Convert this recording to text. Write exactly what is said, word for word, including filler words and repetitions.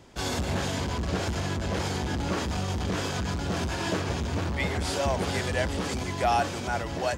Be yourself, give it everything you got, no matter what